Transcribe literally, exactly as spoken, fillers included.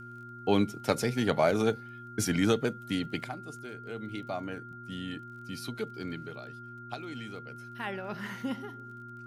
Und tatsächlicherweise ist Elisabeth die bekannteste ähm, Hebamme, die, die es so gibt in dem Bereich. Hallo Elisabeth. Hallo.